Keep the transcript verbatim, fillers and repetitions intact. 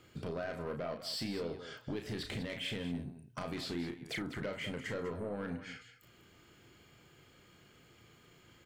palaver about Seal with his connection, obviously through production of Trevor Horn,